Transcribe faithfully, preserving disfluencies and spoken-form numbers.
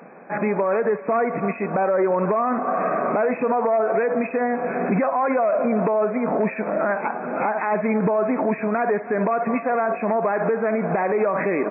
وقتی وارد سایت میشید برای عنوان، برای شما وارد میشه میگه آیا این بازی خوش... از این بازی خشونت استنباط میشود؟ شما باید بزنید بله یا خیر.